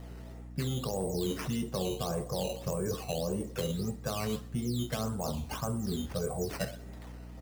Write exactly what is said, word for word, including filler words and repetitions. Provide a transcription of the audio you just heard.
邊個會知道大角咀海景街邊間雲吞麵最好食